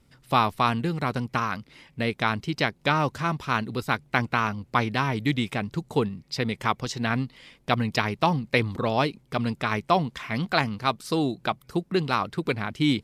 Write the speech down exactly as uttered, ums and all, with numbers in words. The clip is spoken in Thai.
ฝ่าฟันเรื่องราวต่างๆในการที่จะก้าวข้ามผ่านอุปสรรคต่างๆไปได้ด้วยดีกันทุกคนใช่ไหมครับเพราะฉะนั้นกำลังใจต้องเต็มร้อยกำลังกายต้องแข็งแกร่งครับสู้กับทุกเรื่องราวทุกปัญหาที่